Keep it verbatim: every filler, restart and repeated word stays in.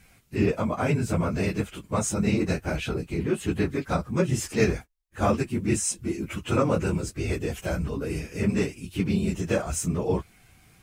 E, ama aynı zamanda hedef tutmazsa neye de karşılık geliyor? Sürdürülebilir kalkınma riskleri. Kaldı ki biz bir, tutturamadığımız bir hedeften dolayı hem de iki bin yedide aslında or